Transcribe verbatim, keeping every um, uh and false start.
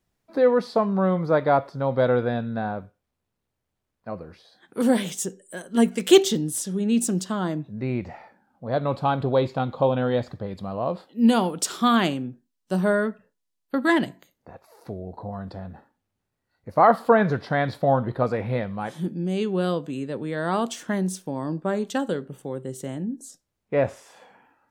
there were some rooms I got to know better than uh, others. Right. Uh, like the kitchens. We need some time. Indeed. We had no time to waste on culinary escapades, my love. No, time. The herb for Brannock. That fool Corentin. If our friends are transformed because of him, I... It may well be that we are all transformed by each other before this ends. Yes.